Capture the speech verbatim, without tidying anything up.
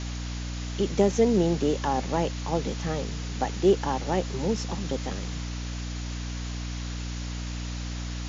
It doesn't mean they are right all the time, but they are right most of the time.